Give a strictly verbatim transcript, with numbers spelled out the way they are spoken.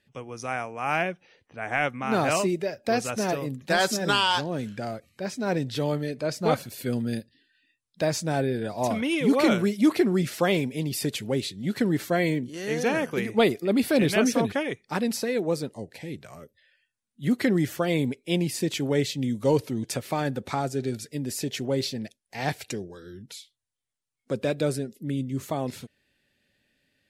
But was I alive? Did I have my no, health? No, see that that's not still... in, that's, that's not, not enjoying, dog. That's not enjoyment. That's not what? fulfillment. That's not it at all. To me, it you was. can re, you can reframe any situation. You can reframe yeah. exactly. Wait, let me finish. And let me finish. Okay. I didn't say it wasn't okay, dog. You can reframe any situation you go through to find the positives in the situation afterwards, but that doesn't mean you found.